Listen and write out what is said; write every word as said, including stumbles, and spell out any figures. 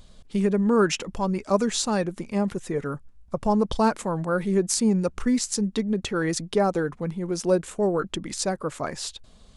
He had emerged upon the other side of the amphitheater, upon the platform where he had seen the priests and dignitaries gathered when he was led forward to be sacrificed.